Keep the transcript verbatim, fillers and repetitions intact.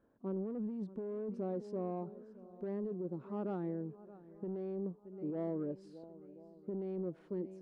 On one of these boards I saw, branded with a hot iron, the name Walrus, the name of Flint's